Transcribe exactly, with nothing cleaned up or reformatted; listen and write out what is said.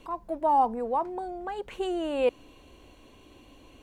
ก็กูบอกอยู่ว่ามึงไม่ผิด